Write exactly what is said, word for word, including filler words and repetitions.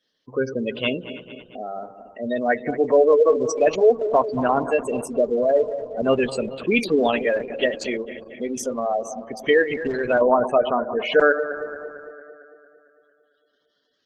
and the king, uh, and then like people go over the schedule, talk some nonsense, N C double A. I know there's some tweets we want to get get to, maybe some uh, some conspiracy theories I want to touch on for sure.